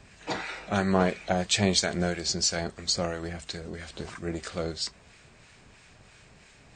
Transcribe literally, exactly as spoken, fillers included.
I might uh, change that notice and say, I'm sorry, we have to we have to really close.